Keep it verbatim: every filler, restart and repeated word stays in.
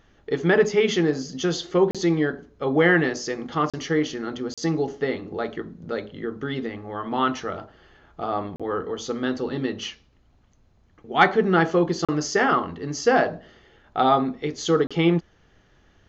If meditation is just focusing your awareness and concentration onto a single thing, like your like your breathing or a mantra um, or, or some mental image, why couldn't I focus on the sound instead? Um, it sort of came